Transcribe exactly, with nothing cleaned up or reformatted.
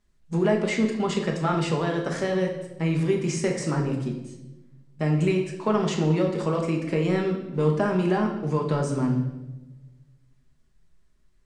ואולי פשוט כמו שכתבה משוררת אחרת, העברית היא סקס מניאקית. באנגלית כל המשמעויות יכולות להתקיים באותה המילה ובאותו הזמן.